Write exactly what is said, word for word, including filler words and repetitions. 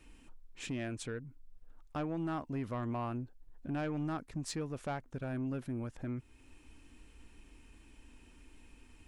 She answered, "I will not leave Armand, and I will not conceal the fact that I am living with him."